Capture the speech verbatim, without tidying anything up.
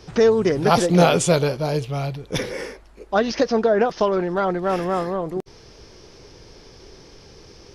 building. That's nuts, isn't it? That is mad. I just kept on going up, following him round and round and round and round.